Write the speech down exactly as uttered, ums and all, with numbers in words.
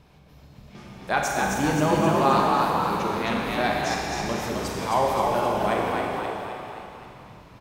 That's that's the Nova Live, Johann Effects. Look for this powerful metal light light.